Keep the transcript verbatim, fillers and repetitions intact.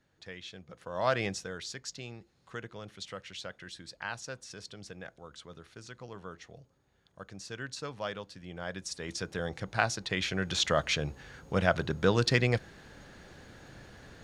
But for our audience, there are sixteen critical infrastructure sectors whose assets, systems, and networks, whether physical or virtual, are considered so vital to the United States that their incapacitation or destruction would have a debilitating effect